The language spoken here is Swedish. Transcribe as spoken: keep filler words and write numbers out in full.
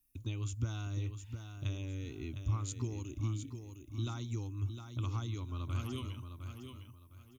Nerosberg, eh, på hans gård i Lajom, eller Hajom, eller vad heter det?